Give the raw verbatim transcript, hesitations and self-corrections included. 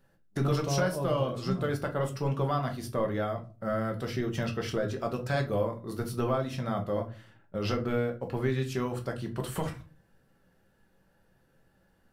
Tylko, no że to przez to, że to jest taka rozczłonkowana historia, to się ją ciężko śledzi, a do tego zdecydowali się na to, żeby opowiedzieć ją w taki potworny